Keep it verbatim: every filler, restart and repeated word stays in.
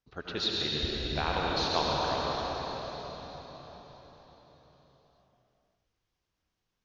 Participated in Battle of Stalingrad.